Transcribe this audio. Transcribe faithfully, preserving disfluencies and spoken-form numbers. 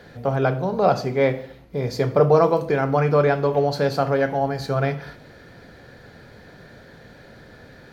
Entonces, en las góndolas, así que eh, siempre es bueno continuar monitoreando cómo se desarrolla, como mencioné.